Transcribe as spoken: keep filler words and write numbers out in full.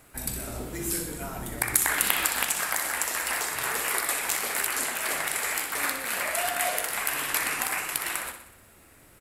And uh, Lisa Donadio.